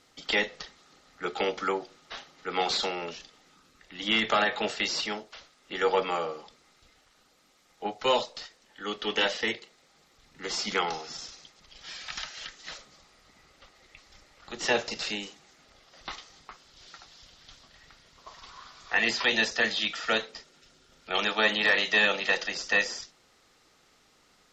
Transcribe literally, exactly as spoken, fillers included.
Piquette, le complot, le mensonge, liés par la confession et le remords. Aux portes, l'autodafé, le silence. Écoute ça, petite fille. Un esprit nostalgique flotte, mais on ne voit ni la laideur ni la tristesse.